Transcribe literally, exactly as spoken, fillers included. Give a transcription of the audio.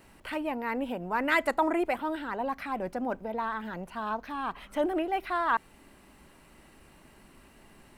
ถ้าอย่างนั้นเห็นว่าน่าจะต้องรีบไปห้องอาหารแล้วล่ะค่ะเดี๋ยวจะหมดเวลาอาหารเช้าค่ะเชิญทางนี้เลยค่ะ